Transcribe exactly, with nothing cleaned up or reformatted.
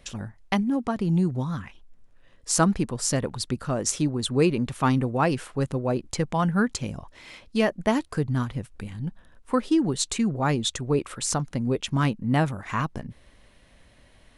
and nobody knew why. Some people said it was because he was waiting to find a wife with a white tip on her tail, yet that could not have been, for he was too wise to wait for something which might never happen.